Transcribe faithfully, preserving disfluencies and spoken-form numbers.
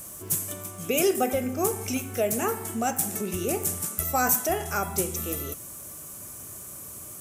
Bell button को click करना मत भूलिए फास्टर अपडेट के लिए।